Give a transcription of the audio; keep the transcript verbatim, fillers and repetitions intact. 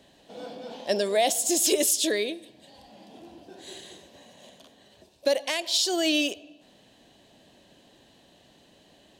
And the rest is history. But actually,